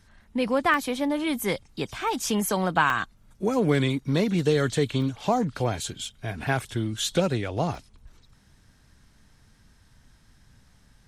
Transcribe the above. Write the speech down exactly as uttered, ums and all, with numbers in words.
美国大学生的日子也太轻松了吧？ Well, Winnie, maybe they are taking hard classes and have to study a lot.